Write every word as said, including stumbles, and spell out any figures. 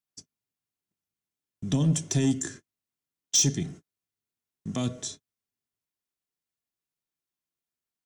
don't take shipping, but